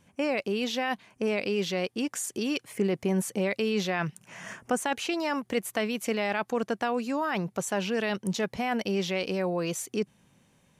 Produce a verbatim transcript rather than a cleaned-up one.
AirAsia, AirAsia X и Philippines AirAsia. По сообщениям представителя аэропорта Таоюань, пассажиры Japan Asia Airways и